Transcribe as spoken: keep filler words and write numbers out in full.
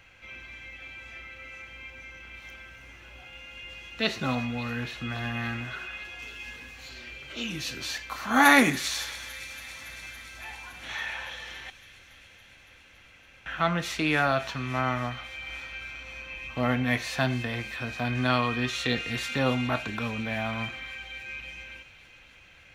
It's no worse, man. Jesus Christ. I'm gonna see y'all tomorrow or next Sunday, cause I know this shit is still about to go down.